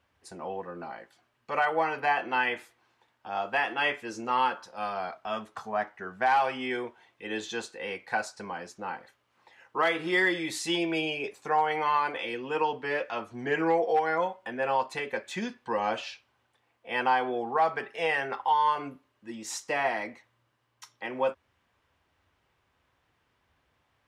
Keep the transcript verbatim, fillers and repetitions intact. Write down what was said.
It's an older knife. But I wanted that knife. Uh, that knife is not uh, of collector value. It is just a customized knife. Right here you see me throwing on a little bit of mineral oil, and then I'll take a toothbrush and I will rub it in on the stag. And what